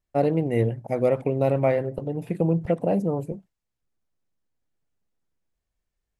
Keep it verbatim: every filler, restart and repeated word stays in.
Culinária mineira. Agora a culinária baiana também não fica muito para trás, não, viu?